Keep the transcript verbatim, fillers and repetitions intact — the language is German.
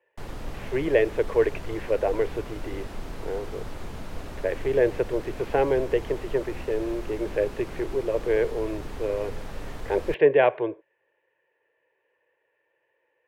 Freelancer-Kollektiv war damals so die Idee. Also drei Freelancer tun sich zusammen, decken sich ein bisschen gegenseitig für Urlaube und äh, Krankenstände ab und